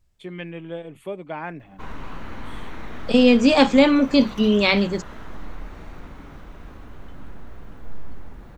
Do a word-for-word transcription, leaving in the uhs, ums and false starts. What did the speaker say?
من ال- الفرجة عنها. هي دي افلام ممكن يعني